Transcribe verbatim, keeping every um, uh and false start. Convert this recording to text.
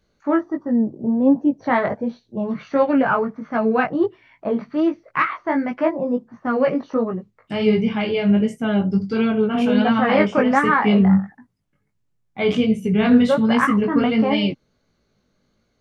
فرصة ان إن انتي تشغ- تش... يعني في شغل او تسوقي، الفيس احسن مكان انك تسوقي لشغلك. ايوه دي حقيقة، انا لسه الدكتورة اللي انا يعني شغالة معاها المشاريع قالت لي نفس كلها الكلمة. لا، قالت لي انستجرام مش بالظبط مناسب احسن لكل مكان. الناس.